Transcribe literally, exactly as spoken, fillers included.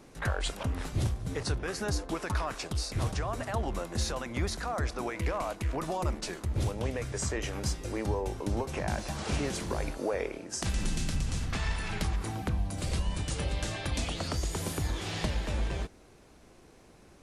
cars in them. It's a business with a conscience. How John Edelman is selling used cars the way God would want him to. When we make decisions, we will look at his right ways.